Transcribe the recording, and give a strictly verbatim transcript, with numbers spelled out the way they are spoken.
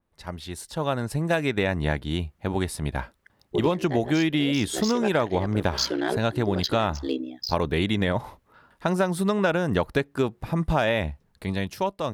잠시 스쳐가는 생각에 대한 이야기 해보겠습니다. 이번 주 목요일이 수능이라고 합니다. 생각해보니까 바로 내일이네요. 항상 수능날은 역대급 한파에 굉장히 추웠던